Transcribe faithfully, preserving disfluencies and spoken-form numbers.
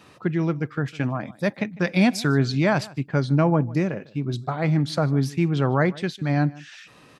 could you live the Christian life? That can, the answer is yes, because Noah did it. He was by himself. He was, he was a righteous man.